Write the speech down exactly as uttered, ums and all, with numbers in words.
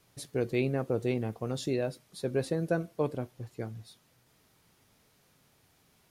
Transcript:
proteína-proteína conocidas, se presentan otras cuestiones.